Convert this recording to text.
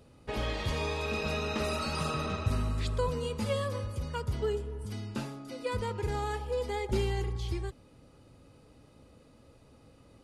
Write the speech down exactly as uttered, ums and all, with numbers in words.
Что мне делать, как быть? Я добра и доверчива.